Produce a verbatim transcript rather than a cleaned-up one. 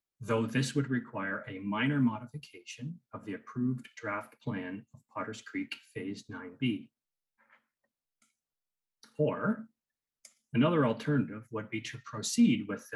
though this would require a minor modification of the approved draft plan of Potters Creek Phase nine B. Or another alternative would be to proceed with